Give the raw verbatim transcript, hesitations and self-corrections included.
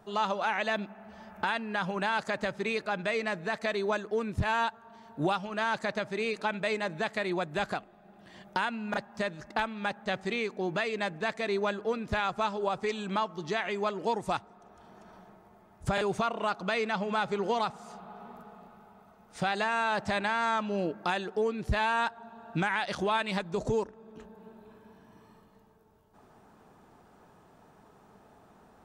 الله أعلم أن هناك تفريقا بين الذكر والأنثى، وهناك تفريقا بين الذكر والذكر. أما, أما التفريق بين الذكر والأنثى فهو في المضجع والغرفة، فيفرق بينهما في الغرف، فلا تنام الأنثى مع إخوانها الذكور،